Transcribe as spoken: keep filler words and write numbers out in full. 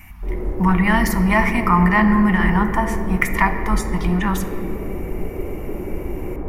Volvió de su viaje con gran número de notas y extractos de libros